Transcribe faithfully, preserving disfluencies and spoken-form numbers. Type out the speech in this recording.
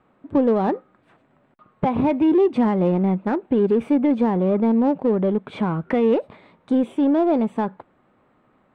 පුළුවන්. පැහැදිලි ජලය නැත්නම් පිරිසිදු ජලය දැමූ කූඩලු ශාකයේ කිසිම වෙනසක්